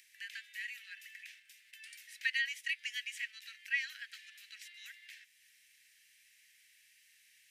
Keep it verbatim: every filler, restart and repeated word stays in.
datang dari luar negeri. Sepeda listrik dengan desain motor trail ataupun motor sport